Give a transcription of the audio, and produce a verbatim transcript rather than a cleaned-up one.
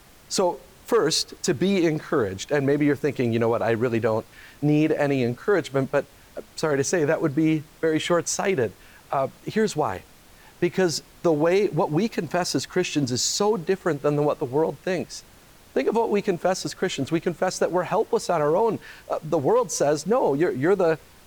So first, to be encouraged, and maybe you're thinking, you know what, I really don't need any encouragement, but I'm sorry to say that would be very short-sighted. Uh, here's why. Because the way, what we confess as Christians is so different than what the world thinks. Think of what we confess as Christians. We confess that we're helpless on our own. Uh, the world says, no, you're, you're the